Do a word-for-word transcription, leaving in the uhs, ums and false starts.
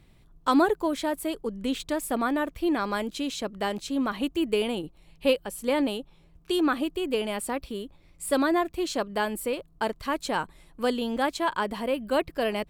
अमरकोशाचे उद्दिष्ट समानार्थी नामांची शब्दांची माहिती देणे हे असल्याने ती माहिती देण्यासाठी समानार्थी शब्दांचे अर्थाच्या व लिंगाच्या आधारे गट करण्यात